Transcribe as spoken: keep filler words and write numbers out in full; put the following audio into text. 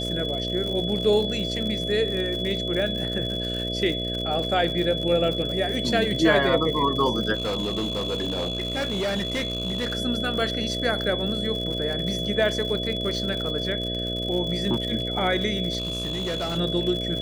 başlıyor. O burada olduğu için biz de e, mecburen şey altı ay bir buralarda olmak. Yani üç ay üç ayda yapabiliriz. Orada olacak anladığım kadarıyla. E, tabii yani tek bir de kızımızdan başka hiçbir akrabamız yok burada. Yani biz gidersek o tek başına kalacak. O bizim Türk aile ilişkisini ya da Anadolu kültürü